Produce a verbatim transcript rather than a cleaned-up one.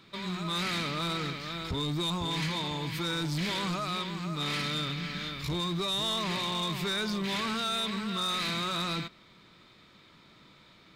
خدا حافظ محمد خدا حافظ محمد